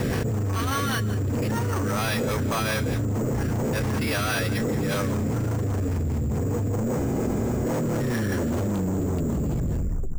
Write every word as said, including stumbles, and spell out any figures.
Right, oh five S T I, here we go.